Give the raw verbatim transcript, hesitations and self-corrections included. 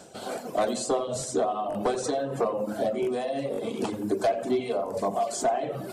resource uh, person from anywhere in the country or from outside